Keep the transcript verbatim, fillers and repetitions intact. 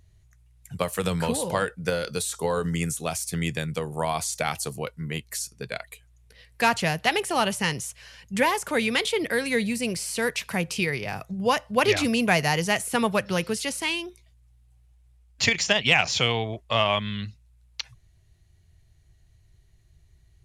But for the most cool. part, the the score means less to me than the raw stats of what makes the deck. Gotcha. That makes a lot of sense. Drazcor, you mentioned earlier using search criteria. What what did yeah. you mean by that? Is that some of what Blake was just saying? To an extent, yeah. So um,